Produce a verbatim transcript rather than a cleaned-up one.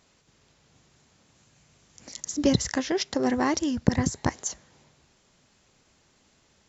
сбер скажи что варваре пора спать